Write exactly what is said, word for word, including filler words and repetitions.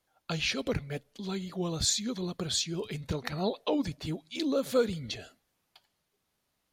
Això permet la igualació de la pressió entre el canal auditiu i la faringe.